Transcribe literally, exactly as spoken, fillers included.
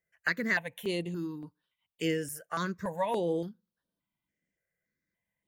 I can have a kid who is on parole